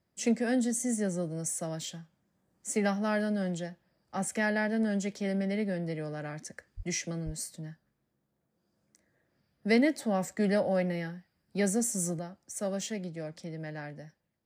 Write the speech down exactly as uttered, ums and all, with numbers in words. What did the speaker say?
Çünkü önce siz yazıldınız savaşa. Silahlardan önce, askerlerden önce kelimeleri gönderiyorlar artık düşmanın üstüne. Ve ne tuhaf güle oynaya, yaza sızıla, savaşa gidiyor kelimelerde.